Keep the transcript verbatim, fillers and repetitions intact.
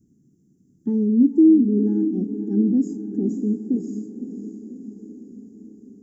I am meeting Lola at Gambas Crescent first.